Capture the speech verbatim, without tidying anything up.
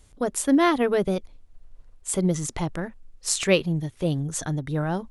"What's the matter with it?" said Missus Pepper, straightening the things on the bureau.